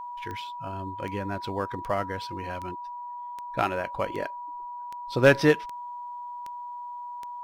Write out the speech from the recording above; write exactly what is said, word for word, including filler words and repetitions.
pictures. Um, again, that's a work in progress, and we haven't gone to that quite yet. So that's it.